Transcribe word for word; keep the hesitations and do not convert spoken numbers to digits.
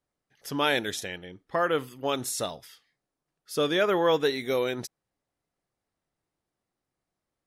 to my understanding, part of oneself. So the other world that you go into